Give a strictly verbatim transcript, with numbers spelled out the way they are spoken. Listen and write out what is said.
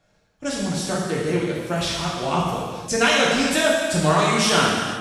Who doesn't want to start their day with a fresh hot waffle? Tonight, La Quinta, tomorrow you shine.